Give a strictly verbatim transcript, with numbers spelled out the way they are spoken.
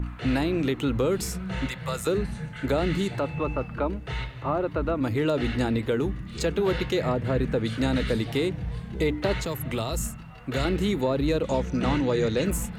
nine little birds, the puzzle, Gandhi ತತ್ವ ತತ್ಕಂ, ಭಾರತದ ಮಹಿಳಾ ವಿಜ್ಞಾನಿಗಳು, ಚಟುವಟಿಕೆ ಆಧಾರಿತ ವಿಜ್ಞಾನ ಕಲಿಕೆ, A touch of glass, Gandhi warrior of non violence,